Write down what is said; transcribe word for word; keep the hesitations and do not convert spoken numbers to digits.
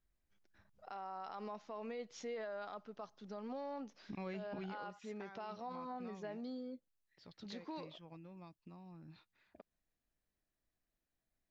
à, à m'informer, tu sais, euh, un peu partout dans le monde, Oui, euh, oui, à aussi. appeler mes Ah oui, parents, maintenant, mes oui. amis. Surtout Du coup, qu'avec les journaux maintenant. euh,